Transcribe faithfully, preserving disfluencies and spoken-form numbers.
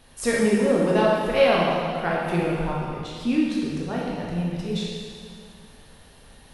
Certainly will, without fail, cried Fyodor Pavlovitch, hugely delighted at the invitation.